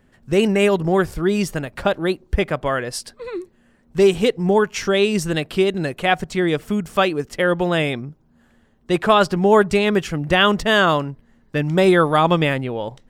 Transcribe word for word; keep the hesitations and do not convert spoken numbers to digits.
They nailed more threes than a cut-rate pickup artist. They hit more trays than a kid in a cafeteria food fight with terrible aim. They caused more damage from downtown than Mayor Rahm Emanuel.